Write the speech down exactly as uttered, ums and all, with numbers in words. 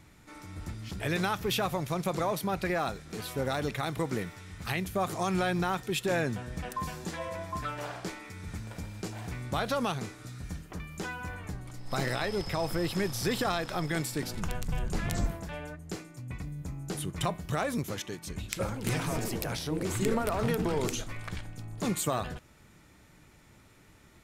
Schnelle Nachbeschaffung von Verbrauchsmaterial ist für Reidel kein Problem. Einfach online nachbestellen. Weitermachen. Bei Reidel kaufe ich mit Sicherheit am günstigsten. Zu Top-Preisen, versteht sich. Wir haben Sie das schon gesehen? Jemand Angebot. Und zwar